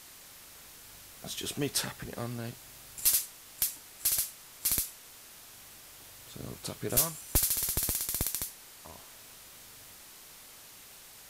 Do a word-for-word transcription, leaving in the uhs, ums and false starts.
That's just me tapping it on there. So I'll tap it on.